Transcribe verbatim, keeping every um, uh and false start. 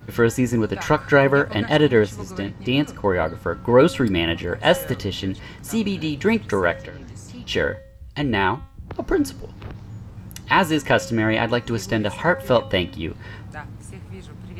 for a season with a truck driver, an editor assistant, dance choreographer, grocery manager, esthetician, C B D drink director, teacher, and now a principal. As is customary, I'd like to extend a heartfelt thank you